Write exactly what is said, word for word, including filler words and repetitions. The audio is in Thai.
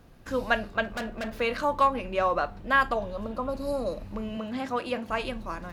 คือมันมันมันมันเฟซเข้ากล้องอย่างเดียวแบบหน้าตรงแล้วมึงก็ไม่เท่มึงมึงให้เขาเอียงซ้ายเอียงขวาหน่อย